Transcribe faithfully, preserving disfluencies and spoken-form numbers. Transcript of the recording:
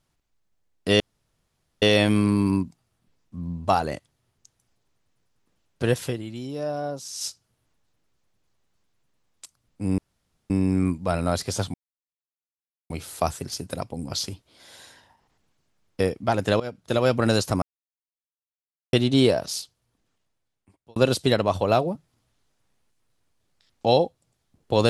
Eh, em, vale. ¿Preferirías... mm, mm, bueno, no, es que esta es muy fácil si te la pongo así. Eh, vale, te la voy a, te la voy a poner de esta manera. ¿Preferirías poder respirar bajo el agua o poder